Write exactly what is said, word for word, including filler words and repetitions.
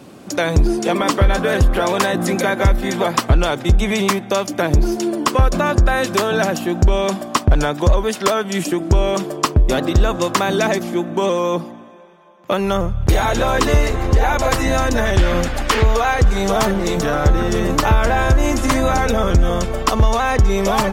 Times. Yeah, my Panadol extra when I think I got fever. I know I be giving you tough times, but tough times don't last, sugar. And I go always love you, sugar. You're the love of my life, sugar. Oh no, yeah, lolly, yeah, body on nylon. So I demand it, I ran into you alone. I'm a white demon.